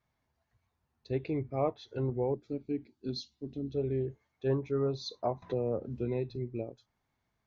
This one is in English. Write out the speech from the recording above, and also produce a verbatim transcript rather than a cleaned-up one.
Taking part in road traffic is potentially dangerous after donating blood.